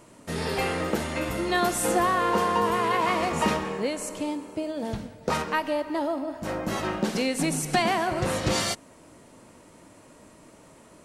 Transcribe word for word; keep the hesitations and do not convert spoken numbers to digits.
No sighs, this can't be love. I get no dizzy spells.